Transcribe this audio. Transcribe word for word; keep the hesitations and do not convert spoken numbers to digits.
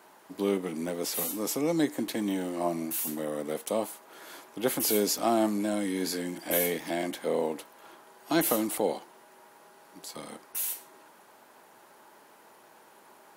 blue, but never saw it. So let me continue on from where I left off. The difference is I am now using a handheld iPhone four. So